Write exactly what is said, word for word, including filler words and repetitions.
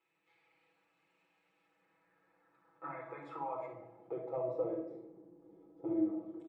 All right, thanks for watching. Big Tom Science, signing off.